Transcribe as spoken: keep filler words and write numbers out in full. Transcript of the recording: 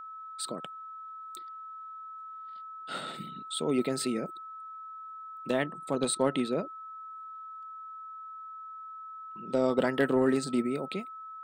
Scott. So you can see here that for the Scott user, the granted role is D B. Okay,